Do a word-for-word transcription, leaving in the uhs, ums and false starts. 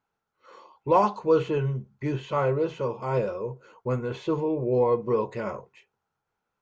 Locke was in Bucyrus, Ohio when the Civil War broke out.